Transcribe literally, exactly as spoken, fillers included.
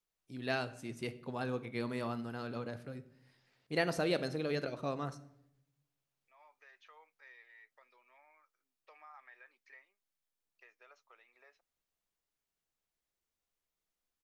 Y Vlad, sí, sí, es como algo que quedó medio abandonado en la obra de Freud. Mirá, no sabía, pensé que lo había trabajado más. No, de hecho, eh, cuando uno toma a Melanie Klein, que es de la escuela inglesa,